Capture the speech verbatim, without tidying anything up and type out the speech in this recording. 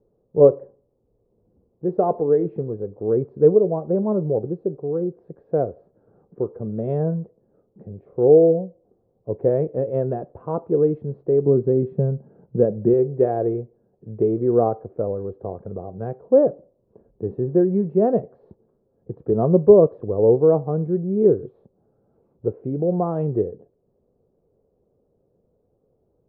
Look, this operation was a great, they would have want, they wanted more, but this is a great success for command, control, okay, and, and that population stabilization that Big Daddy Davy Rockefeller was talking about in that clip. This is their eugenics. It's been on the books well over a hundred years. The feeble-minded,